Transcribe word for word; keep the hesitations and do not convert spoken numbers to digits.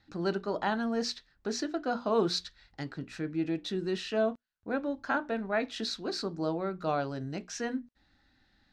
political analyst, Pacifica host, and contributor to this show, rebel cop and righteous whistleblower Garland Nixon,